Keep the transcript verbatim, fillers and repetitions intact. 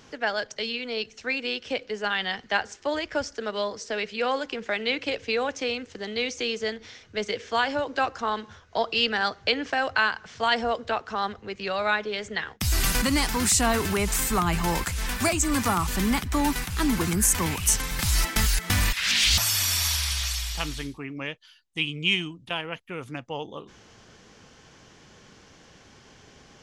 Developed a unique three D kit designer that's fully customable, so if you're looking for a new kit for your team for the new season, visit flyhawk dot com or email info at flyhawk dot com with your ideas now. The Netball Show with Flyhawk, raising the bar for netball and women's sport. Tamsin Greenway, the new director of netball.